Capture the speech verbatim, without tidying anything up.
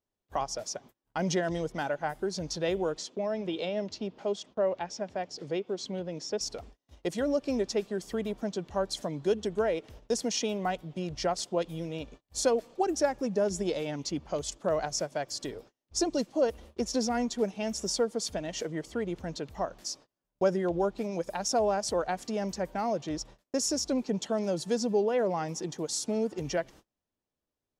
processing. I'm Jeremy with MatterHackers, and today we're exploring the A M T PostPro S F X Vapor Smoothing System. If you're looking to take your three D printed parts from good to great, this machine might be just what you need. So what exactly does the A M T PostPro S F X do? Simply put, it's designed to enhance the surface finish of your three D printed parts. Whether you're working with S L S or F D M technologies, this system can turn those visible layer lines into a smooth injection.